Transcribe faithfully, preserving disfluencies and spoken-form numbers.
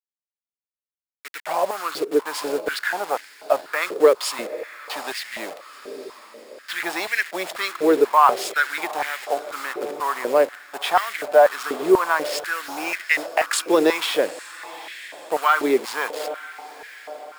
But the problem was with this is that there's kind of a, a bankruptcy to this view. It's because even if we think we're the boss, that we get to have ultimate authority in life, the challenge with that is that you and I still need an explanation for why we exist.